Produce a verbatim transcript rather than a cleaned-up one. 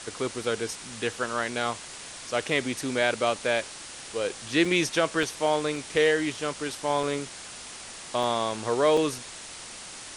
The Clippers are just different right now, so I can't be too mad about that. But Jimmy's jumper is falling, Terry's jumper is falling, um, Hero's